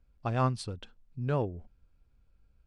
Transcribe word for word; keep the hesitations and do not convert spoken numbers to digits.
I answered, "No."